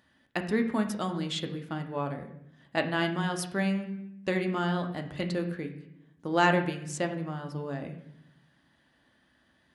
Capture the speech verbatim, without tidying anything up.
At three points only should we find water, at Nine Mile Spring, Thirty Mile, and Pinto Creek, the latter being seventy miles away.